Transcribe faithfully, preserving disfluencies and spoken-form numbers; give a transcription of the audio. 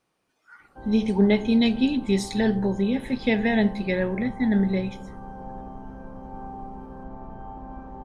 Deg tegnatin-agi i d-yesla Lbuḍyaf akabar n tegrawla tanemlayt.